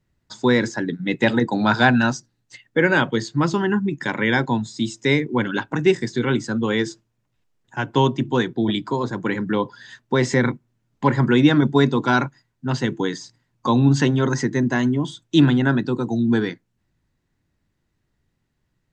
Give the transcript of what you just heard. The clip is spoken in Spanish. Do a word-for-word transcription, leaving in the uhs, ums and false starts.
fuerza, le- meterle con más ganas. Pero nada, pues más o menos mi carrera consiste, bueno, las prácticas que estoy realizando es a todo tipo de público. O sea, por ejemplo, puede ser, por ejemplo, hoy día me puede tocar, no sé, pues con un señor de setenta años y mañana me toca con un bebé.